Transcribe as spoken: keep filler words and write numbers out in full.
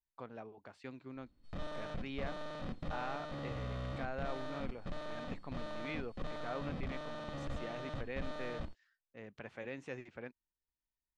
con la vocación que uno querría a eh, cada uno de los estudiantes como individuos, porque cada uno tiene como necesidades diferentes, eh, preferencias diferentes.